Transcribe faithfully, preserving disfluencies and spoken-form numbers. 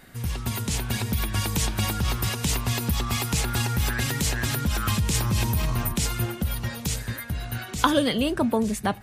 អស់លោកអ្នកនាងកំពុងស្ដាប់